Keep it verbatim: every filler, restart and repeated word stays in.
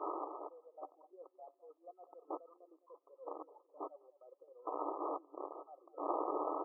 de la cubierta podían aterrizar un helicóptero con bombardero arriba.